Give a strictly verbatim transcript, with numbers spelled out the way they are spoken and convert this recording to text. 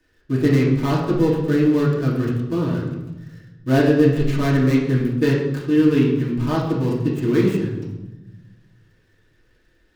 within a possible framework of response, rather than to try to make them fit clearly impossible situations,